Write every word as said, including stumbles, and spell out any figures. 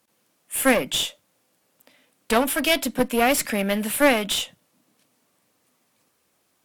Fridge. Don't forget to put the ice cream in the fridge.